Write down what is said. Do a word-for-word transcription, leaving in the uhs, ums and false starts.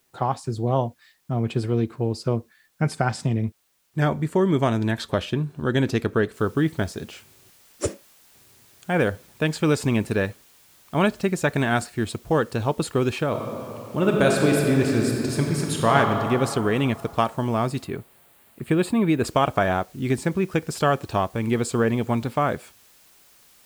cost as well, uh, which is really cool. So that's fascinating. Now, before we move on to the next question, we're going to take a break for a brief message. Hi there. Thanks for listening in today. I wanted to take a second to ask for your support to help us grow the show. One of the best ways to do this is to simply subscribe and to give us a rating if the platform allows you to. If you're listening via the Spotify app, you can simply click the star at the top and give us a rating of one to five.